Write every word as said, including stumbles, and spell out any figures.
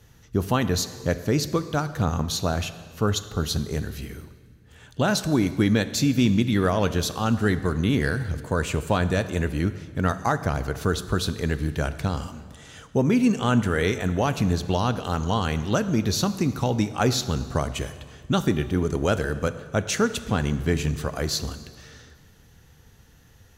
You'll find us at facebook.com slash first person interview. Last week, we met T V meteorologist Andre Bernier. Of course, you'll find that interview in our archive at first person interview dot com. Well, meeting Andre and watching his blog online led me to something called the Iceland Project. Nothing to do with the weather, but a church planting vision for Iceland.